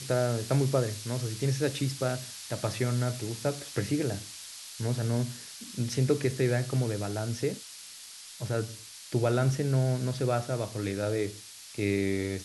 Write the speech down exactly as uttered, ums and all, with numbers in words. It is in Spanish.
está, está muy padre, ¿no? O sea, si tienes esa chispa, te apasiona, te gusta, pues persíguela, ¿no? O sea, no, siento que esta idea como de balance, o sea, tu balance no, no se basa bajo la idea de que